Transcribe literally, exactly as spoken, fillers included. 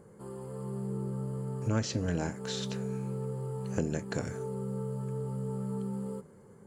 nice and relaxed, and let go.